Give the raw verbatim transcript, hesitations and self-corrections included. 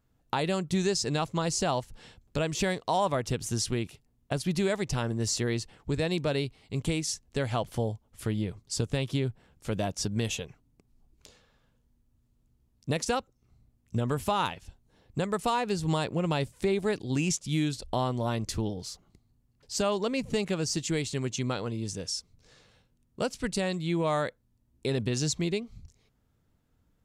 I don't do this enough myself, but I'm sharing all of our tips this week, as we do every time in this series, with anybody in case they're helpful for you. So thank you for that submission. Next up, number five. Number five is my, one of my favorite least used online tools. So let me think of a situation in which you might want to use this. Let's pretend you are in a business meeting